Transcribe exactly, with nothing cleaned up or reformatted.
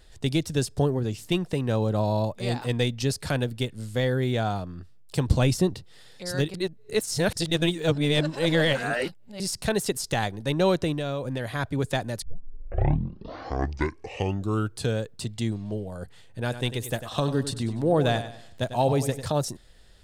they get to this point where they think they know it all, and, yeah. and they just kind of get very um, complacent. So that it, it's they just kind of sit stagnant. They know what they know, and they're happy with that, and that's that hunger to to do more. And I, and think, I think it's, it's that, that hunger to do more that that always that constant.